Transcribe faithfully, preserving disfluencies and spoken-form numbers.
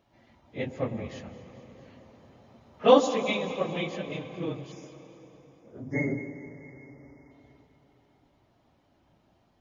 information. Close-ticking information includes the